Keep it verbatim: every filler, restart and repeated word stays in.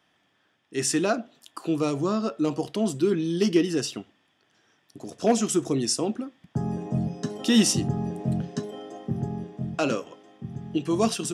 Et c'est là qu'on va avoir l'importance de l'égalisation. Donc on reprend sur ce premier sample, qui est ici. Alors, on peut voir sur ce